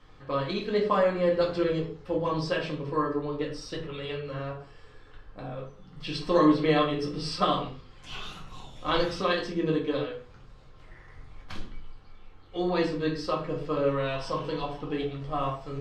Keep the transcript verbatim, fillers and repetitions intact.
But even if I only end up doing it for one session before everyone gets sick of me and uh, uh, just throws me out into the sun, I'm excited to give it a go. Always a big sucker for uh, something off the beaten path. And